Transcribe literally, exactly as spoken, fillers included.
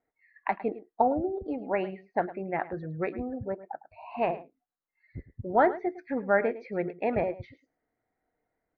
I can only erase something that was written with a pen. Once it's converted to an image,